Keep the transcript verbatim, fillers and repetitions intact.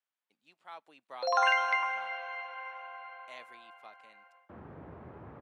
You probably brought that all up every fucking